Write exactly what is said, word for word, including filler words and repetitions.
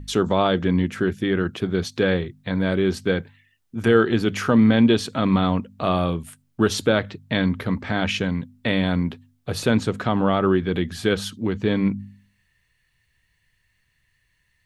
survived in New Trier Theater to this day, and that is that there is a tremendous amount of respect and compassion and a sense of camaraderie that exists within